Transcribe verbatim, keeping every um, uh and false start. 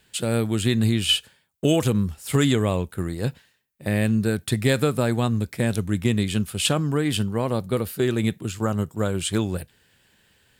uh, was in his autumn three-year-old career, and uh, together they won the Canterbury Guineas. And for some reason, Rod, I've got a feeling it was run at Rose Hill that